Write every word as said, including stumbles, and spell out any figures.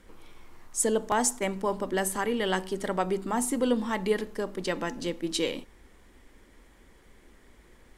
Selepas tempoh empat belas hari, lelaki terbabit masih belum hadir ke pejabat J P J.